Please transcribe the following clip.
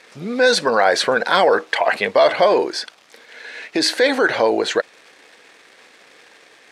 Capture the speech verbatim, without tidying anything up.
mesmerized for an hour talking about hoes. His favorite hoe was